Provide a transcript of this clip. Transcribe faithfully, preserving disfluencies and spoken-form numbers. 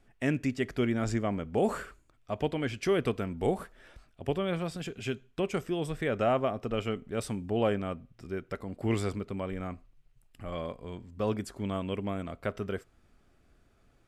entite, ktorý nazývame Boh, a potom je, že čo je to ten Boh, a potom je vlastne, že, že to, čo filozofia dáva, a teda, že ja som bol aj na takom kurze, sme to mali na, uh, v Belgicku, na, normálne na katedre